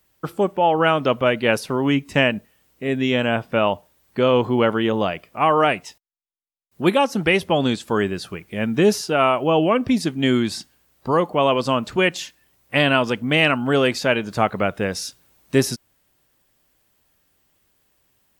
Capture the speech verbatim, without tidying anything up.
football roundup, I guess, for week ten in the N F L. Go whoever you like. All right. We got some baseball news for you this week. And this, uh, well, one piece of news broke while I was on Twitch, and I was like, man, I'm really excited to talk about this. This is